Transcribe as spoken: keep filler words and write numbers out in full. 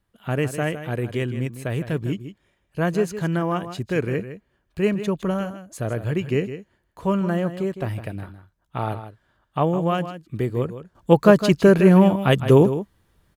ᱟᱨᱮᱥᱟᱭ ᱟᱨᱮᱜᱮᱞ ᱢᱤᱛ ᱥᱟᱹᱦᱤᱛ ᱦᱟᱹᱵᱤᱡ ᱨᱟᱡᱮᱥ ᱠᱷᱟᱱᱱᱟᱣᱟᱜ ᱪᱤᱛᱟᱹᱨ ᱨᱮ ᱯᱨᱮᱢ ᱪᱳᱯᱲᱟ ᱥᱟᱨᱟᱜᱷᱟᱲᱤ ᱜᱮ ᱠᱷᱚᱞᱱᱟᱭᱚᱠᱼᱮ ᱛᱟᱦᱮᱸ ᱠᱟᱱᱟ ᱟᱨ ᱟᱣᱳᱣᱟᱡᱽ ᱵᱮᱜᱚᱨ ᱚᱠᱟ ᱪᱤᱛᱟᱹᱨ ᱨᱮᱦᱚᱸ ᱟᱡ ᱫᱚ